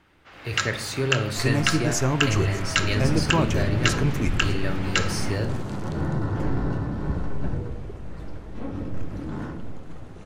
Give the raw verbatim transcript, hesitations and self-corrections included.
Ejerció la docencia en la enseñanza secundaria y en la universidad.